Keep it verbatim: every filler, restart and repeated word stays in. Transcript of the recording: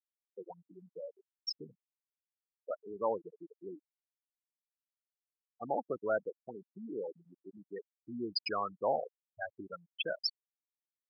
the one being dead is the skin. But it was always going to be the blue. I'm also glad that twenty-two-year-old me didn't get "Who is John Galt" tattooed on his chest.